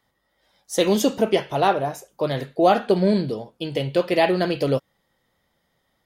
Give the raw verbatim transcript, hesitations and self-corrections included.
Según sus propias palabras, con el Cuarto Mundo intentó crear una mitología